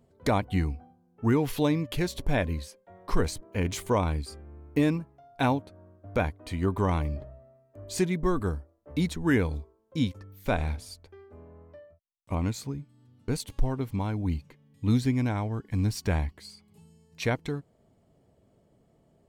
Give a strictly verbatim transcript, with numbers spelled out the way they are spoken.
Got you. Real flame-kissed patties, crisp edge fries. In, out, back to your grind. City Burger. Eat real, eat fast. Honestly, best part of my week, losing an hour in the stacks. Chapter